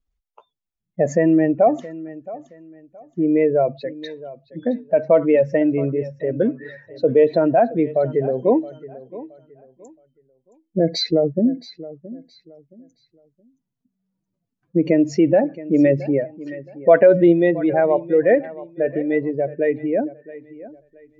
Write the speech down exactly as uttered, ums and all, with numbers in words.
assignment of assignment of assignment of image object. Okay, that's what we assigned in this table. So based on that, we got the logo. Let's log in. Let's log in. Let's log in. Let's log in. We can see the image here. Whatever the image we have uploaded, that image is applied here.